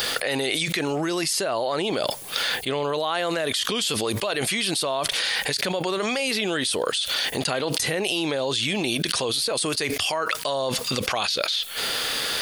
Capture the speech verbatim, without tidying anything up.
and it, you can really sell on email. You don't rely on that exclusively, but Infusionsoft has come up with an amazing resource entitled ten emails You Need to Close a Sale. So it's a part of the process.